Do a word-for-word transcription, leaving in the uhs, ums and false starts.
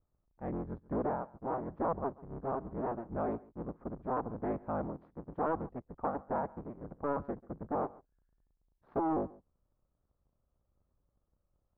And you just do that while you're job hunting. You go out and do that at night. You look for the job in the daytime. Once you get the job, you take the card back, you get your deposit, good to go. So